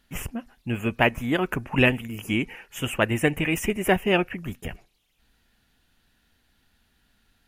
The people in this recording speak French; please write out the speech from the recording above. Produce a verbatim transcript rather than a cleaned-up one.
Le ne veut pas dire que Boulainvilliers se soit désintéressé des affaires publiques.